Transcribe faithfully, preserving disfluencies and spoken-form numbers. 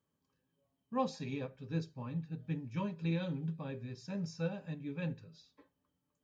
Rossi up to this point had been jointly owned by Vicenza and Juventus.